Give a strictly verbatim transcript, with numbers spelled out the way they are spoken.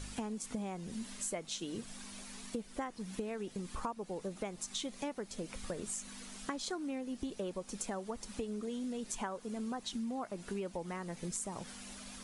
"And then," said she, "if that very improbable event should ever take place, I shall merely be able to tell what Bingley may tell in a much more agreeable manner himself.